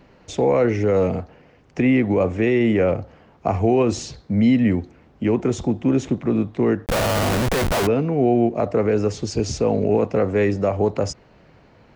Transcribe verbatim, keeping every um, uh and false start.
soja, trigo, aveia, arroz, milho e outras culturas que o produtor está intercalando ou através da sucessão ou através da rotação.